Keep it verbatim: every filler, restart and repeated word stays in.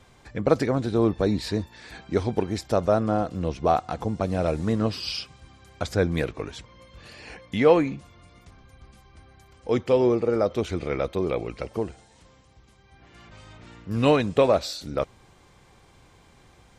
En prácticamente todo el país, ¿eh? Y ojo porque esta dana nos va a acompañar al menos hasta el miércoles. Y hoy, hoy todo el relato es el relato de la vuelta al cole. No en todas las